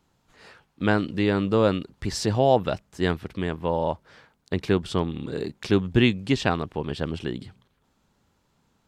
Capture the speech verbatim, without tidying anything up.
Men det är ändå en piss i havet jämfört med vad en klubb som Klubb Brygge tjänar på med Champions League.